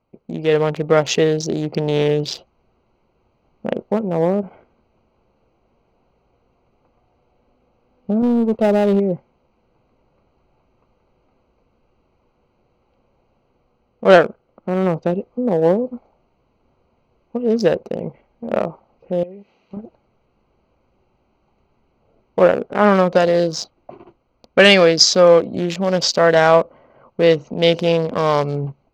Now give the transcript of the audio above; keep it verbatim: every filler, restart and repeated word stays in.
you get a bunch of brushes that you can use. Like, what in the world? Oh, get that out of here. Whatever. I don't know if that is. What in the world? What is that thing? Oh, okay. What? Whatever. I don't know what that is. But anyways, so you just want to start out with making um